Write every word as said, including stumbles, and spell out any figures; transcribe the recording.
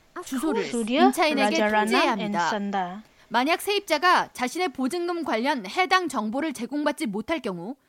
주소를 임차인에게 통지해야 합니다. 만약 세입자가 자신의 보증금 관련 해당 정보를 제공받지 못할 경우